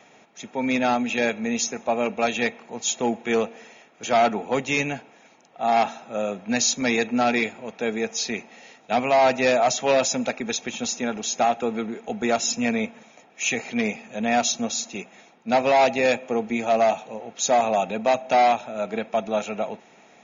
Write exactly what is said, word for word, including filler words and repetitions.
Připomínám, že ministr Pavel Blažek odstoupil v řádu hodin a dnes jsme jednali o té věci na vládě a svolal jsem taky Bezpečnostní radu státu, aby byly objasněny všechny nejasnosti. Na vládě probíhala obsáhlá debata, kde padla řada otázek.